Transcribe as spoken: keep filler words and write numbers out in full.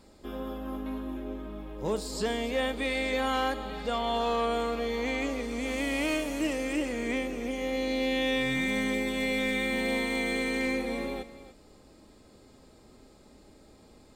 غصه بیاد داری